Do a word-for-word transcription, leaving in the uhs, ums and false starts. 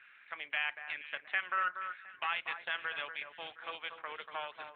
coming back in September. By December, there'll be full COVID protocols in